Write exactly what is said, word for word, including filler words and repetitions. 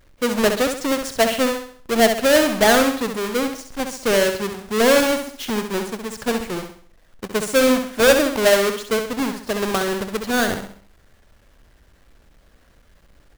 his majestic expression would have carried down to the latest posterity the glorious achievements of his country, with the same fervent glow which they produced on the mind of the time.